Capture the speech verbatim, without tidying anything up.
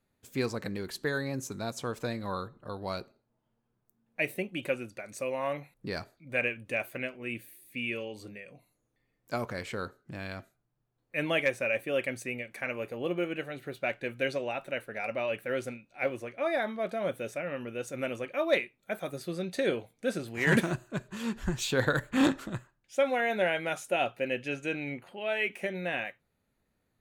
feels like a new experience and that sort of thing, or or what? I think because it's been so long, yeah, that it definitely feels new. Okay, sure. Yeah, yeah. And like I said, I feel like I'm seeing it kind of like a little bit of a different perspective. There's a lot that I forgot about. Like there was an, I was like, oh yeah, I'm about done with this. I remember this. And then I was like, oh wait, I thought this was in two. This is weird. Sure. Somewhere in there I messed up and it just didn't quite connect.